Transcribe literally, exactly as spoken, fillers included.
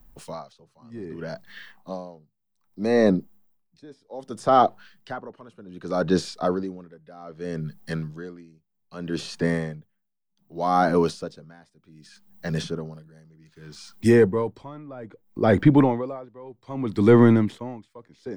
Five, so fine. Yeah. Let's do that. Um, man, just off the top, capital punishment is because I just, I really wanted to dive in and really understand why it was such a masterpiece and it should have won a Grammy because... Yeah, bro, Pun, like, like people don't realize, bro, Pun was delivering them songs fucking sick.